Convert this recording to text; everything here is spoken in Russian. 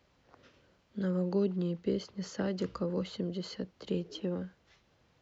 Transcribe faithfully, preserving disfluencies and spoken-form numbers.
новогодние песни садика восемьдесят третьего